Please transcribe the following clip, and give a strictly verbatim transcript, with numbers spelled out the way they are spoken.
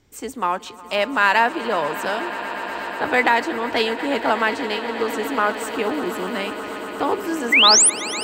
Esse esmalte é maravilhosa. Na verdade, eu não tenho que reclamar de nenhum dos esmaltes que eu uso, né? Todos os esmaltes